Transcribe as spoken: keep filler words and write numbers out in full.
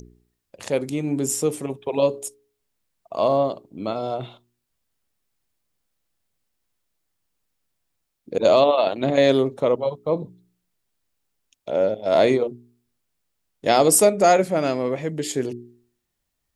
خارجين بالصفر بطولات. اه ما اه نهائي الكاراباو كاب. آه ايوه. يعني بس انت عارف انا ما بحبش